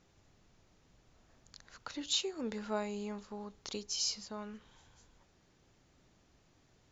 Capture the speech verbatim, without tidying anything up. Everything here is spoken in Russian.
включи убивая еву третий сезон